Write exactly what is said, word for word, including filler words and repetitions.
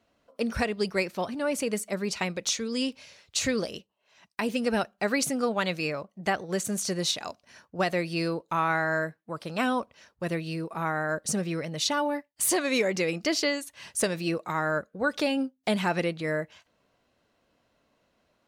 incredibly grateful. I know I say this every time, but truly, truly, I think about every single one of you that listens to the show, whether you are working out, whether you are, some of you are in the shower, some of you are doing dishes, some of you are working and have it in your